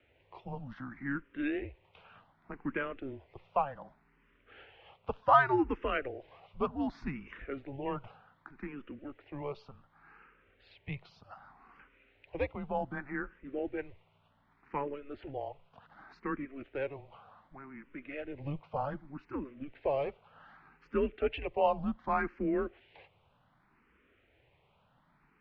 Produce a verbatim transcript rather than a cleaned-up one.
closure here today. Like we're down to the final. The final of the final. But we'll see as the Lord continues to work through us and speaks. I think we've all been here. You've all been following this along. Starting with that when we began in Luke five. We're still in Luke five. Still touching upon Luke five four.